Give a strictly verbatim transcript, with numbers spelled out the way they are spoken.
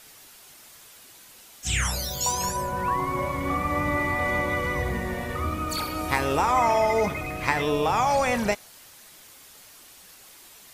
Hello? Hello in there?